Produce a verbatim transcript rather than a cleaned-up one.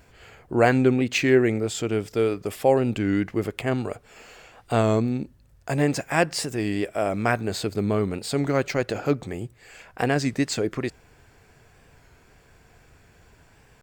randomly cheering the sort of the, the foreign dude with a camera. Um, and then to add to the uh, madness of the moment, some guy tried to hug me, and as he did so, he put his